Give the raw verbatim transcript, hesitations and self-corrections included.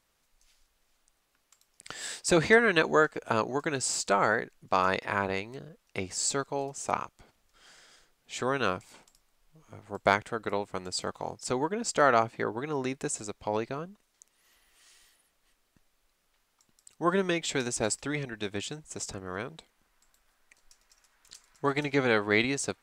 So here in our network, uh, we're going to start by adding a circle S O P. Sure enough, uh, we're back to our good old friend, the circle. So we're going to start off here. We're going to leave this as a polygon. We're going to make sure this has three hundred divisions this time around. We're going to give it a radius of